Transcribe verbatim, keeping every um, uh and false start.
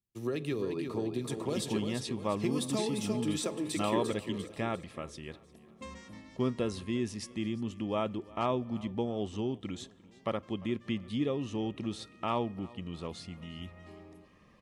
que conhece o valor do Senhor na obra que lhe cabe fazer. Quantas vezes teremos doado algo de bom aos outros para poder pedir aos outros algo que nos auxilie?